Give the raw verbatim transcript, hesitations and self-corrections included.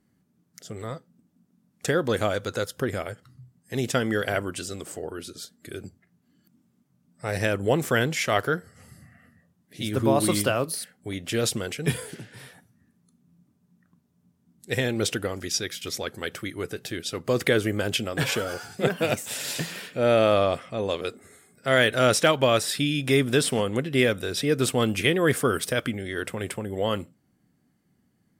So not terribly high, but that's pretty high. Anytime your average is in the fours is good. I had one friend, shocker. He, He's the boss we, of stouts. We just mentioned. And Mister Gone V six just liked my tweet with it too. So both guys we mentioned on the show. Nice. uh, I love it. All right. Uh, Stout Boss, he gave this one. When did he have this? He had this one January first. Happy New Year, twenty twenty-one.